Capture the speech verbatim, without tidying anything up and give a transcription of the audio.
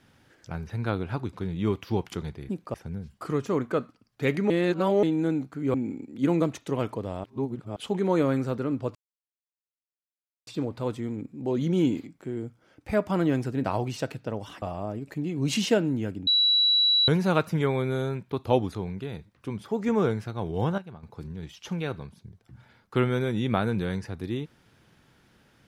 라는 생각을 하고 있거든요. 이 두 업종에 대해서는. 그러니까. 그렇죠. 그러니까 대규모에 나와 있는 그 이론 감축 들어갈 거다. 또 소규모 여행사들은 버티지 못하고 지금 뭐 이미 그 폐업하는 여행사들이 나오기 시작했다라고 하다. 이거 굉장히 의시시한 이야기인데. 여행사 같은 경우는 또 더 무서운 게 좀 소규모 여행사가 워낙에 많거든요. 수천 개가 넘습니다. 그러면은 이 많은 여행사들이